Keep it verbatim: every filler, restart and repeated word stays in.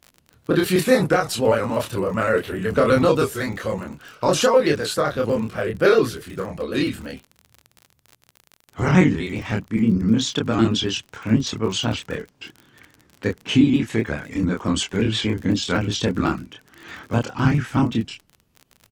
But if you think that's why I'm off to America, you've got another thing coming. I'll show you the stack of unpaid bills if you don't believe me. Riley had been Mister Barnes's principal suspect, the key figure in the conspiracy against Alistair Blunt, but I found it